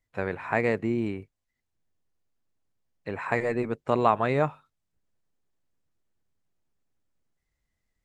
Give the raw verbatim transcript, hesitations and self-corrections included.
طب الحاجة دي الحاجة دي بتطلع مية؟